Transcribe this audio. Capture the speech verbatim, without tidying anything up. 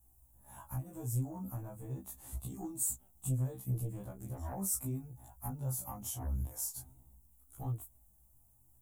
Eine Version einer Welt, die uns die Welt, in die wir dann wieder rausgehen, anders anschauen lässt. Und